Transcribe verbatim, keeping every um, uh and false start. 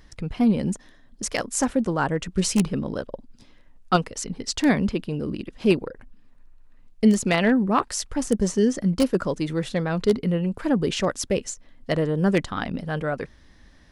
companions, the scout suffered the latter to precede him a little, Uncas in his turn taking the lead of Heyward. In this manner, rocks, precipices, and difficulties were surmounted in an incredibly short space, that at another time and under other